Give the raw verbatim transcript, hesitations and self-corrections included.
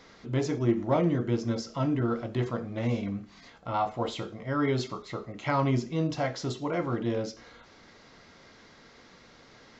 basically run your business under a different name uh, for certain areas, for certain counties in Texas, whatever it is.